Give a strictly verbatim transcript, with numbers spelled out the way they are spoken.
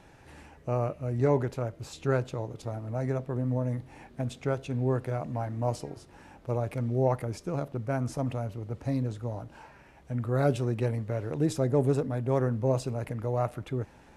uh, a yoga type of stretch all the time. And I get up every morning and stretch and work out my muscles. But I can walk. I still have to bend sometimes, but the pain is gone and gradually getting better. At least I go visit my daughter in Boston. I can go out for two or